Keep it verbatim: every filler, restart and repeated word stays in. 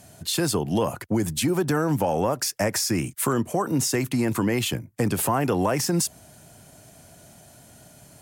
chiseled look with Juvederm Volux X C for important safety information and to find a licensed